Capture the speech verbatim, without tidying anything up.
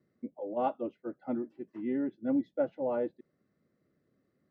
a lot those first one hundred fifty years, and then we specialized